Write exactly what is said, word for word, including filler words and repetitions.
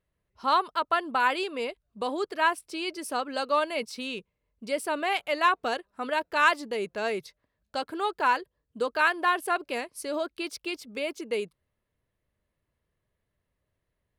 हम अपन बाड़ीमे बहुत रास चीजसब लगौने छी जे समय अयला पर हमरा काज दैत अछि, कखनो काल दोकानदारसबकेँ सेहो किछु किछु बेचि दैत